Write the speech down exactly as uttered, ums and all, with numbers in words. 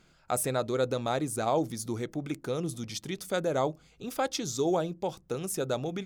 A senadora Damares Alves, do Republicanos do Distrito Federal, enfatizou a importância da mobilização